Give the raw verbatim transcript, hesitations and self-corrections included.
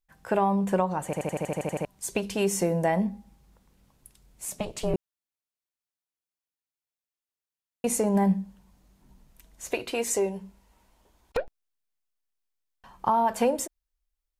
그럼 들어가세요. Speak to you soon then. Speak to you soon then. Speak to you soon. 아, 제임스